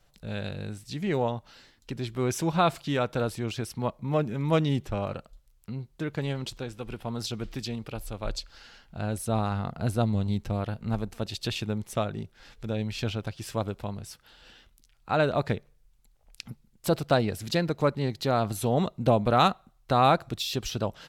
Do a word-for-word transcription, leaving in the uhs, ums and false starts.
e, zdziwiło. Kiedyś były słuchawki, a teraz już jest mo- mo- monitor. Tylko nie wiem, czy to jest dobry pomysł, żeby tydzień pracować za, za monitor, nawet dwadzieścia siedem cali. Wydaje mi się, że taki słaby pomysł. Ale okej, okay. Co tutaj jest? Widziałem dokładnie, jak działa w Zoom. Dobra, tak, bo ci się przydał.